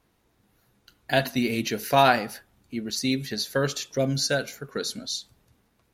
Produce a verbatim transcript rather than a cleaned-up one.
At the age of five, he received his first drum set for Christmas.